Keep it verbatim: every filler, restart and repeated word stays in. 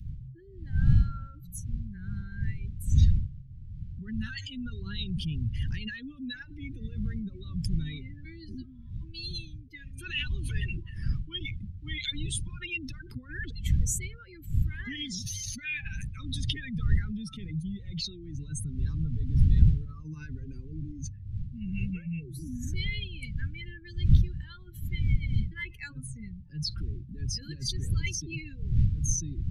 love tonight. We're not in The Lion King, and I will not be delivering the love tonight. You're so mean to me. It's an elephant. Wait, wait, are you spotting in dark corners? What are you trying to say about your friend? He's fat. I'm just kidding, Dark. I'm just kidding. He actually weighs less than me. I'm the biggest man alive right now. Look at these. What are you saying? I made a really cute elephant. I like elephant. That's great. That's, it looks that's just great. like Let's you. Let's see.